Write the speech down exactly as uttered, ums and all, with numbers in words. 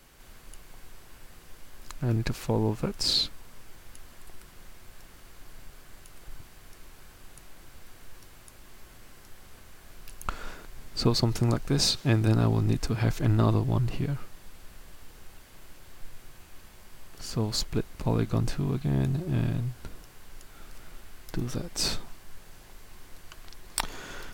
I need to follow that. So something like this, and then I will need to have another one here. So split polygon two again and do that.